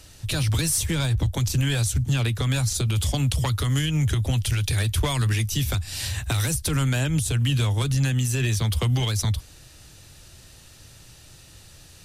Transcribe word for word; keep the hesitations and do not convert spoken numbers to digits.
Cache-Bresse-Suiray pour continuer à soutenir les commerces de trente-trois communes que compte le territoire. L'objectif reste le même, celui de redynamiser les centres-bourgs et centres